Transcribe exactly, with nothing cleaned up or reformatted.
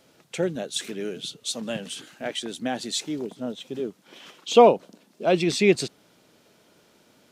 turn that skidoo is sometimes. Actually, this Massey ski was not a skidoo. So, as you can see, it's a